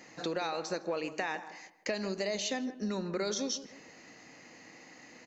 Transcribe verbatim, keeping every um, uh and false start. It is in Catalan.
naturals de qualitat que nodreixen nombrosos